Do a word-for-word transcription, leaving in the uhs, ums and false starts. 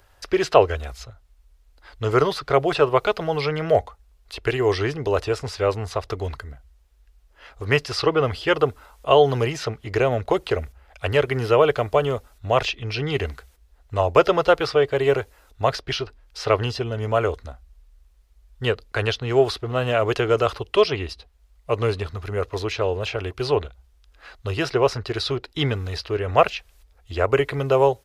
перестал гоняться. Но вернуться к работе адвокатом он уже не мог. Теперь его жизнь была тесно связана с автогонками. Вместе с Робином Хердом, Аланом Рисом и Грэмом Коккером они организовали компанию March Engineering, но об этом этапе своей карьеры Макс пишет сравнительно мимолетно. Нет, конечно, его воспоминания об этих годах тут тоже есть. Одно из них, например, прозвучало в начале эпизода. Но если вас интересует именно история March, я бы рекомендовал